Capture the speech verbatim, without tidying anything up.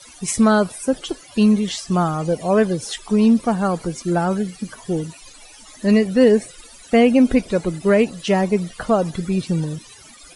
He smiled such a fiendish smile that Oliver screamed for help as loud as he could, and at this Fagin picked up a great jagged club to beat him with.